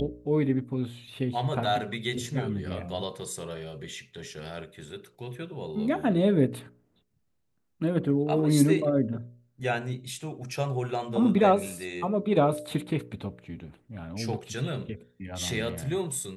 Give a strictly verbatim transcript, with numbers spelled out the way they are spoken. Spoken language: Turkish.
O öyle bir pozisyon şey Ama taktik derbi geçmiyordu göstermedi ya. yani. Galatasaray'a, Beşiktaş'a herkese tıklatıyordu vallahi Yani golü. evet. Evet, o, Ama o yönü işte vardı. yani işte o uçan Ama Hollandalı biraz denildi. ama biraz çirkef bir topçuydu. Yani Çok oldukça canım. çirkef bir Şey adamdı yani. hatırlıyor musun?